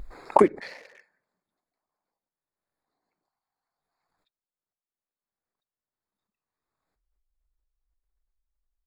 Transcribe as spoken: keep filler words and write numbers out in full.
Qui-